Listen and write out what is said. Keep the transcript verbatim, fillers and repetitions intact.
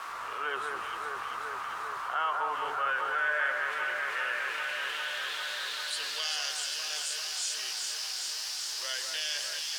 Listen, I don't hold nobody what happened to the game. Some wise and some shit. Right now.